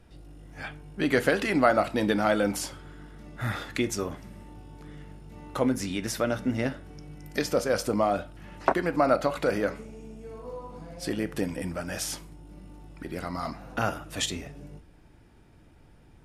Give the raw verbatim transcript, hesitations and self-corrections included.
Wie gefällt Ihnen Weihnachten in den Highlands? Geht so. Kommen Sie jedes Weihnachten her? Ist das erste Mal. Ich bin mit meiner Tochter hier. Sie lebt in Inverness. Mit ihrer Mom. Ah, verstehe.